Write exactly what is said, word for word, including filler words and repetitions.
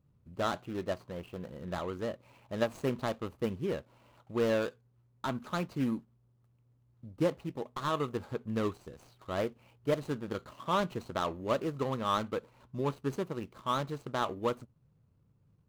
got to your destination, and that was it. And that's the same type of thing here, where I'm trying to get people out of the hypnosis, right? Get it so that they're conscious about what is going on, but more specifically, conscious about what's